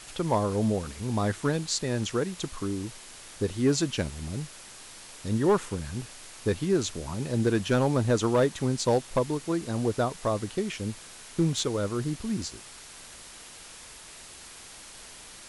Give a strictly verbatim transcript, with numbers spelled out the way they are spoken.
Tomorrow morning my friend stands ready to prove that he is a gentleman, and your friend that he is one, and that a gentleman has a right to insult publicly and without provocation whomsoever he pleases.